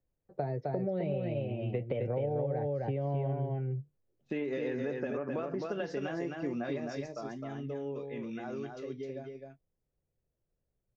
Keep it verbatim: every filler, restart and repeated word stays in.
Es como de, de terror, acción. Sí, es de terror. ¿Vos has visto la escena de que una vieja se está bañando en una ducha y llega